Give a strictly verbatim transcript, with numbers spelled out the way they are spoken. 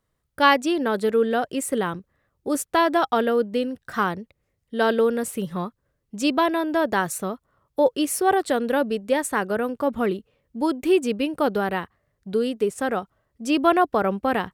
କାଜୀ ନଜରୁଲ ଇସଲାମ, ଉସ୍ତାଦ ଅଲଉଦ୍ଦିନ ଖାନ, ଲଲୋନ ସିଂହ, ଜୀବାନନ୍ଦ ଦାସ ଓ ଈଶ୍ୱରଚନ୍ଦ୍ର ବିଦ୍ୟାସାଗରଙ୍କ ଭଳି ବୁଦ୍ଧିଜୀବୀଙ୍କ ଦ୍ୱାରା ଦୁଇ ଦେଶର ଜୀବନ ପରମ୍ପରା